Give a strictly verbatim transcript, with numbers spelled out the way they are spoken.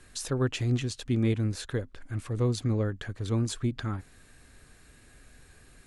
There were changes to be made in the script, and for those Millard took his own sweet time.